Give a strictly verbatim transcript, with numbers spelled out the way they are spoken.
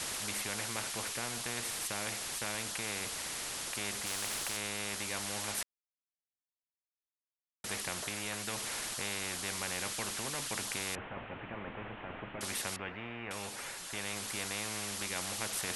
visiones más constantes, sabes, saben que, que tienes que, digamos, hacer, te están pidiendo eh, de manera oportuna porque, o sea, prácticamente se están supervisando allí o tienen, tienen digamos, acceso